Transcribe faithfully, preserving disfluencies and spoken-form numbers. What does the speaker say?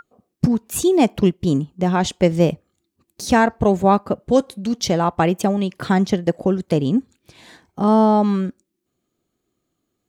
puține tulpini de H P V chiar provoacă, pot duce la apariția unui cancer de col uterin. Um,